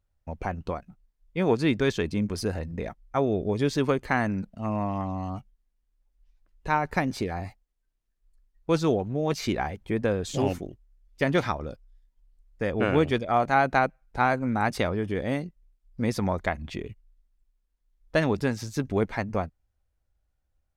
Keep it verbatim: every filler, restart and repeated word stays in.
么判断？因为我自己对水晶不是很了啊，我我就是会看，呃，它看起来，或是我摸起来觉得舒服，嗯、这样就好了。对，我不会觉得、嗯、哦，它它它拿起来我就觉得哎没什么感觉，但是我真的是不会判断。